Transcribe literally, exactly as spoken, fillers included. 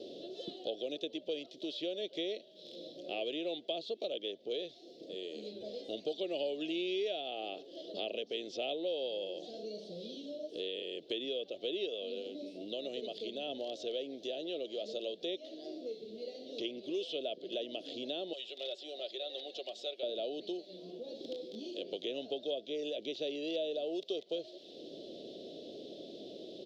o con este tipo de instituciones que abrieron paso para que después eh, un poco nos obligue a, a repensarlo eh, periodo tras periodo. No nos imaginábamos hace veinte años lo que iba a ser la U T E C, que incluso la, la imaginamos, y yo me la sigo imaginando mucho más cerca de la U T U, eh, porque es un poco aquel, aquella idea de la U T U después